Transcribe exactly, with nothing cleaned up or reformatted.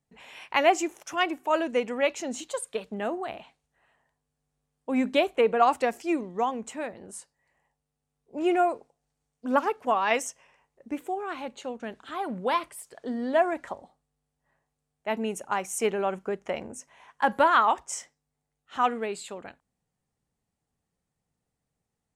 And as you try to follow their directions, you just get nowhere. Or you get there, but after a few wrong turns. You know, likewise, before I had children, I waxed lyrical. That means I said a lot of good things about how to raise children.